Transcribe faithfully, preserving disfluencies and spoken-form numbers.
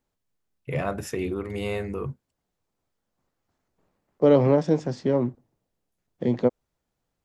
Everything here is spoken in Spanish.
Qué ganas de seguir durmiendo. Pero es una sensación. En